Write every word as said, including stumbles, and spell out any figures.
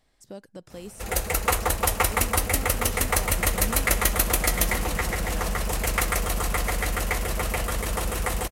Facebook, the place.